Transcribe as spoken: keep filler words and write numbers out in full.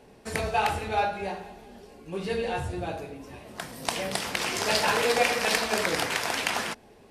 सबका आशीर्वाद दिया, मुझे भी आशीर्वाद देनी चाहिए।